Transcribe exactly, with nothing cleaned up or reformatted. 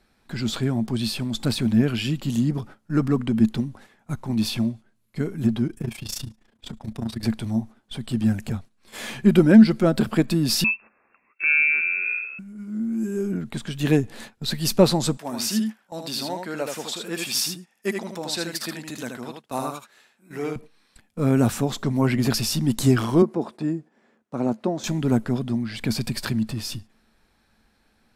que je serai en position stationnaire, j'équilibre le bloc de béton à condition que les deux F ici se compensent exactement, ce qui est bien le cas. Et de même, je peux interpréter ici, euh, qu'est-ce que je dirais, ce qui se passe en ce point-ci, en disant que la force F ici est compensée à l'extrémité de la corde par le, euh, la force que moi j'exerce ici, mais qui est reportée par la tension de la corde, donc jusqu'à cette extrémité-ci.